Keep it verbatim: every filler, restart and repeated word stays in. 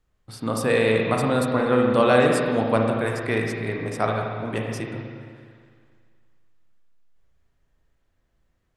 Pues, no sé, más o menos poniéndolo en dólares, ¿como cuánto crees que es que me salga un viajecito?